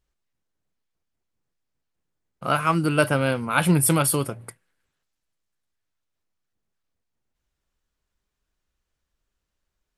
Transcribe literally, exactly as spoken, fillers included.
آه، الحمد لله تمام، عاش من سمع صوتك.